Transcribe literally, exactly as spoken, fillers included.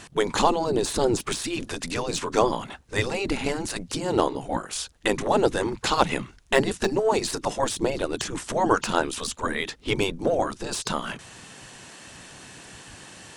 When Connell and his sons perceived that the gillies were gone, they laid hands again on the horse, and one of them caught him. And if the noise that the horse made on the two former times was great, he made more this time.